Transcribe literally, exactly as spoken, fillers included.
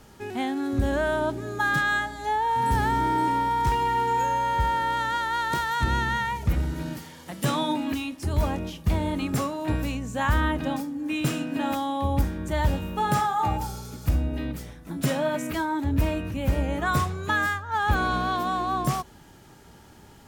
and love my life. I don't need to watch any movies, I don't need no telephone. I'm just gonna make it on my own.